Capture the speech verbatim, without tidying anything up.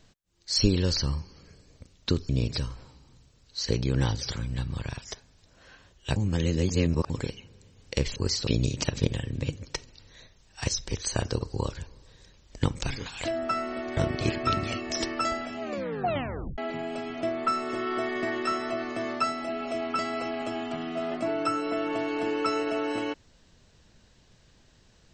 Sì, lo so, tu Nito, sei di un altro innamorata. La maledetta amore è questo finita finalmente. Hai spezzato il cuore. Non parlare, non dirmi niente.